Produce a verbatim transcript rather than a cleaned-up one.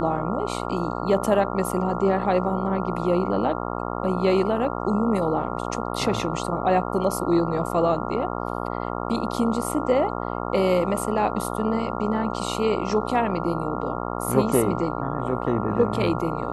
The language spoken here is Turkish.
uyumuyorlarmış. Yatarak mesela diğer hayvanlar gibi yayılarak, yayılarak uyumuyorlarmış. Çok şaşırmıştım. Ayakta nasıl uyunuyor falan diye. Bir ikincisi de e, mesela üstüne binen kişiye joker mi deniyordu? Seyis mi Jokey. deniyordu? Jokey de deniyor. Jokey deniyor.